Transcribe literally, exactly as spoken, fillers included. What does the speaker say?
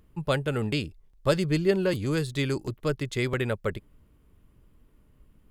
పంట నుండి పది బిలియన్ల యూఎస్డీలు ఉత్పత్తి చేయబడినప్పటి.